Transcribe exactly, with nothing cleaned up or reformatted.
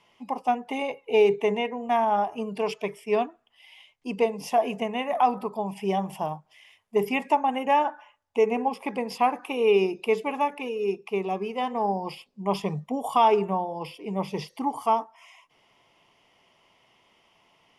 Importante, eh, tener una introspección y pensa y tener autoconfianza. De cierta manera, tenemos que pensar que que es verdad que que la vida nos nos empuja y nos y nos estruja